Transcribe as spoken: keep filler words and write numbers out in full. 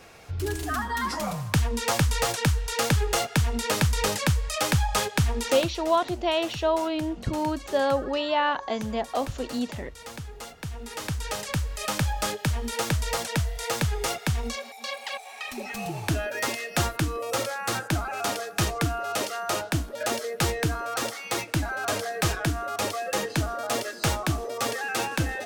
Dishwater showing to the wearer and overeater.